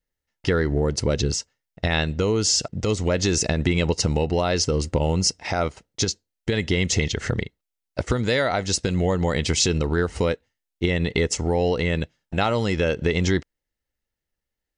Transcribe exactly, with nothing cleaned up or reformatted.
Gary Ward's wedges. And those those wedges and being able to mobilize those bones have just been a game changer for me. From there, I've just been more and more interested in the rear foot, in its role in not only the, the injury